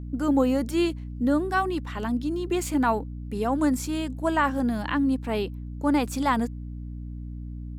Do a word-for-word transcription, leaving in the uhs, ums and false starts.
गोमोयो दि नों गावनि फालांगिनि बेसेनाव बेयाव मोनसे गला होनो आंनिफ्राय गनायथि लानो।